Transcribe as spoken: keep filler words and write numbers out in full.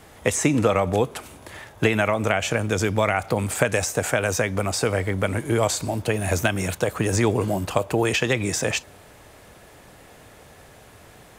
Egy színdarabot Léner András rendező barátom fedezte fel ezekben a szövegekben, hogy ő azt mondta, én ehhez nem értek, hogy ez jól mondható, és egy egész est